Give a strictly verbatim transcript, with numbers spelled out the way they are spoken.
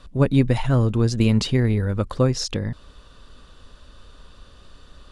What you beheld was the interior of a cloister.